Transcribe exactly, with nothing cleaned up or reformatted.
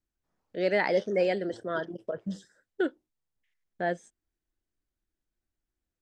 غير العائلات اللي هي اللي مش معروفة. بس